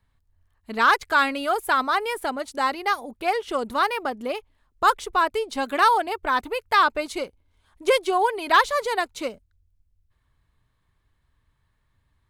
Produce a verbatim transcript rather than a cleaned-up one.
રાજકારણીઓ સામાન્ય સમજદારીના ઉકેલ શોધવાને બદલે પક્ષપાતી ઝઘડાઓને પ્રાથમિકતા આપે છે, જે જોવું નિરાશાજનક છે.